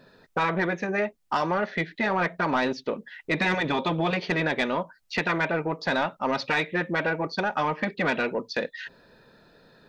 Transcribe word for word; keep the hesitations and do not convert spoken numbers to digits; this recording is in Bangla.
তারা ভেবেছে যে আমার ফিফটি আমার একটা মাইলস্টোন, এটা আমি যত বলে খেলি না কেন সেটা ম্যাটার করছে না, আমার স্ট্রাইক রেট ম্যাটার করছে না, আমার ফিফটি ম্যাটার করছে।